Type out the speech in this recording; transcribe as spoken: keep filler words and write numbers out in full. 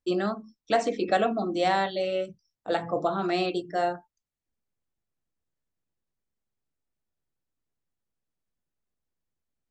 argentino clasifica a los mundiales, a las Copas América.